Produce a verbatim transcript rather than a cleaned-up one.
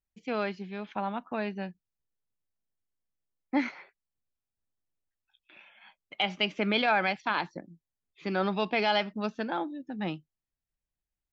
Esse hoje, viu? Falar uma coisa. Essa tem que ser melhor, mais fácil. Senão eu não vou pegar leve com você, não, viu? Também.